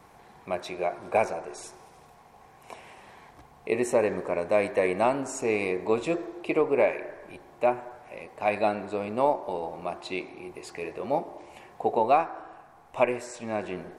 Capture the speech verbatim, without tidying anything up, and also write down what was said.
町がガザです。エルサレムからだいたい南西ごじゅっキロぐらい行った海岸沿いの町ですけれども、ここがパレスチナ人